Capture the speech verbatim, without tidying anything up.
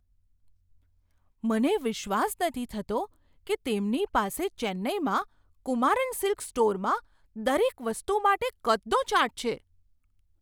મને વિશ્વાસ નથી થતો કે તેમની પાસે ચેન્નઈમાં કુમારન સિલ્ક્સ સ્ટોરમાં દરેક વસ્તુ માટે કદનો ચાર્ટ છે.